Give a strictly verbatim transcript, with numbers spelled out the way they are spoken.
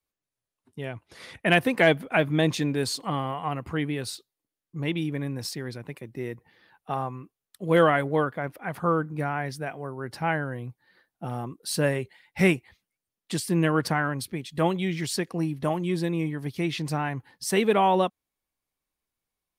Yeah. And I think I've I've mentioned this uh, on a previous, maybe even in this series, I think I did. Um, where I work, I've I've heard guys that were retiring um, say, "Hey, just in their retiring speech, don't use your sick leave, don't use any of your vacation time, save it all up